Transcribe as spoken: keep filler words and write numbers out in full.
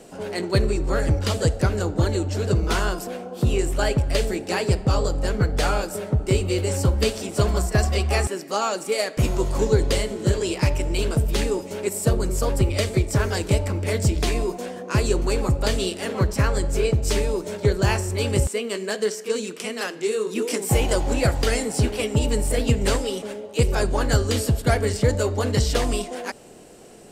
And when we were in public, I'm the one who drew the mobs. He is like every guy, yep, all of them are dogs. David is so fake, he's almost as fake as his vlogs. Yeah, people cooler than Lily, I could name a few. It's so insulting every time I get compared to you. I am way more funny and more talented too. Your last name is Singh, another skill you cannot do. You can say that we are friends, you can't even say you know me. If I wanna lose subscribers, you're the one to show me. I